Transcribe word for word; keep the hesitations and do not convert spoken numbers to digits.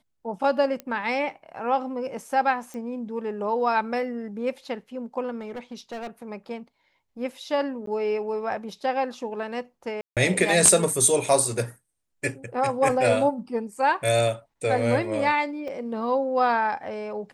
وفضلت معاه رغم السبع سنين دول اللي هو عمال بيفشل فيهم، كل ما يروح يشتغل في مكان يفشل و- وبقى بيشتغل شغلانات آه، ما يمكن هي سبب يعني. في سوء الحظ ده. آه والله اه. ممكن صح. اه تمام فالمهم اه. يعني ان هو آه،